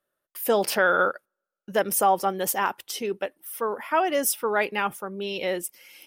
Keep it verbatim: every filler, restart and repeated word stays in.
filter themselves on this app too. But for how it is for right now for me is